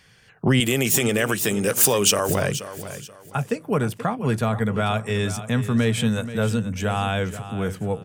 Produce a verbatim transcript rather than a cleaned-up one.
read anything and everything that flows our way. I think what it's probably talking about is information that doesn't jive with what